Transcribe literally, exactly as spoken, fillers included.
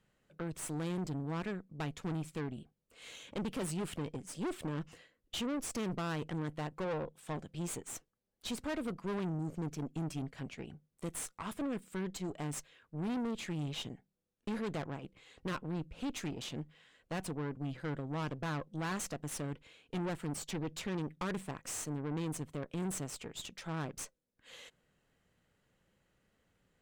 Earth's land and water by twenty thirty. And because Yufna is Yufna, she won't stand by and let that goal fall to pieces. She's part of a growing movement in Indian country that's often referred to as rematriation. You heard that right, not repatriation. That's a word we heard a lot about last episode in reference to returning artifacts and the remains of their ancestors to tribes.